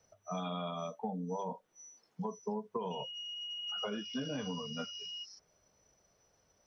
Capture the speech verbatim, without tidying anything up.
あ今後もっともっと計り知れないものになっていく。